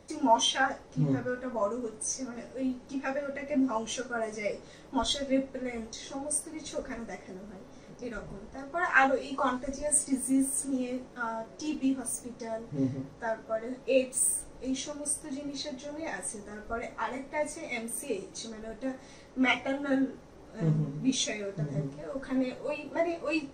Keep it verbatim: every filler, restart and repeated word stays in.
মশা কিভাবে ওটা বড় হচ্ছে, মানে ওই কিভাবে ওটাকে ধ্বংস করা যায়, মশার রিপেলেন্ট সমস্ত কিছু ওখানে দেখানো হয় এরকম। তারপরে আরো এই কন্টাজিয়াস ডিজিজ নিয়ে টিবি হসপিটাল, তারপরে এইডস, এই সমস্ত জিনিসের জন্য আছে। তারপরে আরেকটা আছে এমসিএইচ, মানে ওটা ম্যাটারনাল বিষয় ওটা থাকে ওখানে, ওই মানে ওই